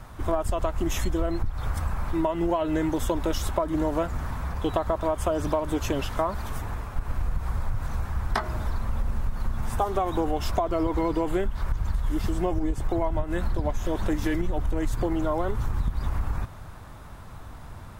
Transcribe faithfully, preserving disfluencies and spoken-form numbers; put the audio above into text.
praca takim świdrem manualnym, bo są też spalinowe, to taka praca jest bardzo ciężka. Standardowo szpadel ogrodowy już znowu jest połamany, to właśnie od tej ziemi, o której wspominałem.